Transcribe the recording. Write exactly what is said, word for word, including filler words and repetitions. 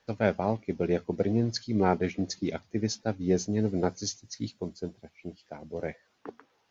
Světové války byl jako brněnský mládežnický aktivista vězněn v nacistických koncentračních táborech.